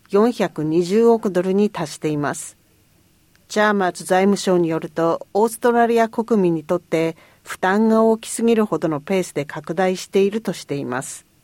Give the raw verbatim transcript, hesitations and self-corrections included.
よんひゃくにじゅうおくドルに達しています。チャーマーズ財務省によると、オーストラリア国民にとって負担が大きすぎるほどのペースで拡大しているとしています。